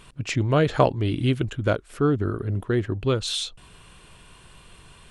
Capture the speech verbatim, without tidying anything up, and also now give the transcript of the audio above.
but you might help me even to that further and greater bliss.